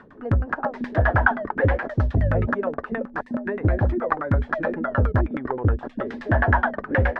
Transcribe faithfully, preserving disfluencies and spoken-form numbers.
Flipping colors. Hey, yo, Kim, man, she don't like that shit. She don't like that shit.